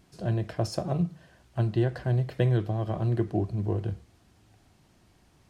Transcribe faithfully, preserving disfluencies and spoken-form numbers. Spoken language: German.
eine Kasse an, an der keine Quengelware angeboten wurde.